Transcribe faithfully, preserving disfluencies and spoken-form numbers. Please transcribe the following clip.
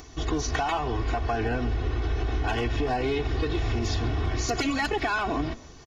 Com os carros atrapalhando, aí, aí fica difícil. Só tem lugar para carro.